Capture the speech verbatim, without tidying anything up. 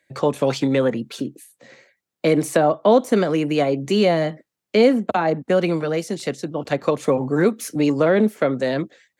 cultural humility piece. And so ultimately, the idea is by building relationships with multicultural groups, we learn from them,